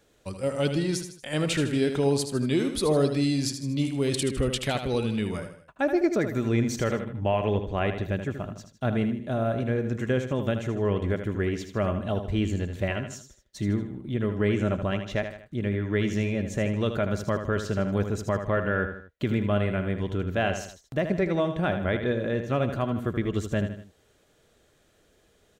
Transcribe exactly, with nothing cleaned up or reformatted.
Are, are these amateur vehicles for noobs, or are these neat ways to approach capital in a new way? I think it's like the lean startup model applied to venture funds. I mean, uh, you know, in the traditional venture world, you have to raise from L Ps in advance. So you, you know, raise on a blank check. You know, you're raising and saying, look, I'm a smart person. I'm with a smart partner. Give me money and I'm able to invest. That can take a long time, right? It's not uncommon for people to spend